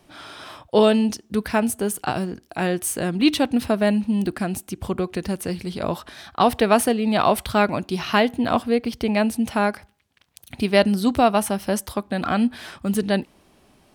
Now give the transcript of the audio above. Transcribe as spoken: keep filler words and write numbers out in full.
Und du kannst es als ähm, Lidschatten verwenden, du kannst die Produkte tatsächlich auch auf der Wasserlinie auftragen und die halten auch wirklich den ganzen Tag. Die werden super wasserfest, trocknen an und sind dann